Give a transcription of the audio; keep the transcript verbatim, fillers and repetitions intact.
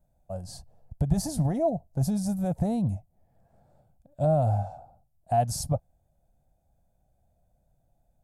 was. But this is real. This is the thing. Uh, add sp-